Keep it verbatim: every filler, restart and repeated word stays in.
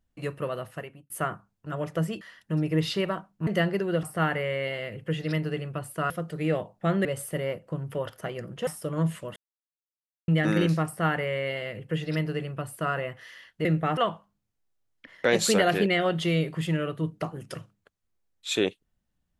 Io ho provato a fare pizza una volta sì, non mi cresceva, ma è anche dovuto stare il procedimento dell'impastare, il fatto che io quando deve essere con forza, io non cesto, non ho forza. Quindi anche Mm, l'impastare, il procedimento dell'impastare, devo impastarlo e quindi pensa alla che fine oggi cucinerò tutt'altro. sì.